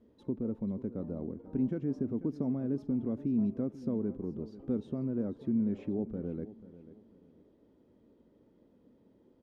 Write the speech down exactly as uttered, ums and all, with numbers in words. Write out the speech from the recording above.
descoperă Fonoteca de Aur. Prin ceea ce este făcut sau mai ales pentru a fi imitat sau reprodus, persoanele, acțiunile și operele